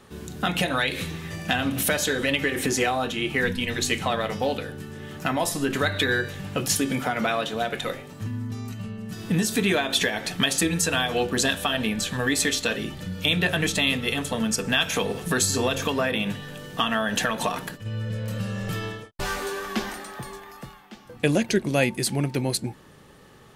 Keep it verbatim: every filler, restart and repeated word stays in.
I'm Ken Wright, and I'm a professor of integrated physiology here at the University of Colorado Boulder. I'm also the director of the Sleep and Chronobiology Laboratory. In this video abstract, my students and I will present findings from a research study aimed at understanding the influence of natural versus electrical lighting on our internal clock. Electric light is one of the most